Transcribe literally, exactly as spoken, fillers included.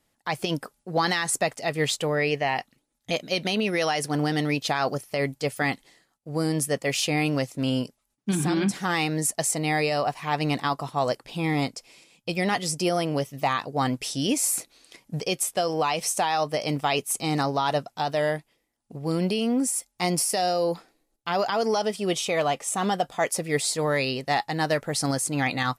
I think one aspect of your story that it, it made me realize when women reach out with their different wounds that they're sharing with me, mm-hmm. sometimes a scenario of having an alcoholic parent, you're not just dealing with that one piece. It's the lifestyle that invites in a lot of other woundings. And so I, w- I would love if you would share like some of the parts of your story that another person listening right now